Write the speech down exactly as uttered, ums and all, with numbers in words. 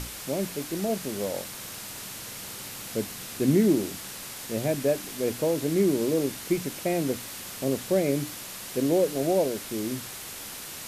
Why take the muscles off? But the mule, they had that, what it calls a mule, a little piece of canvas on a frame that lower it in the water, see?